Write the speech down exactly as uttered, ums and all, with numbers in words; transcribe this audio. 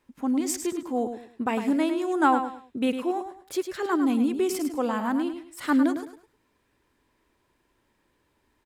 फननि स्क्रिनखौ बायहोनायनि उनाव बेखौ थिक खालामनायनि बेसेनखौ लानानै साननो